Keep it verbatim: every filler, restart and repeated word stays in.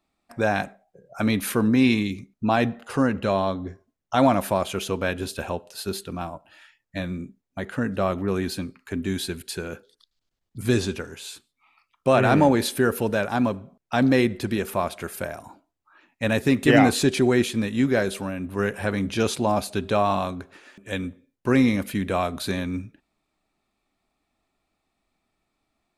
that, I mean, for me, my current dog, I want to foster so bad just to help the system out. And my current dog really isn't conducive to visitors, but mm. I'm always fearful that I'm a, I'm made to be a foster fail. And I think given yeah. the situation that you guys were in, having just lost a dog and bringing a few dogs in,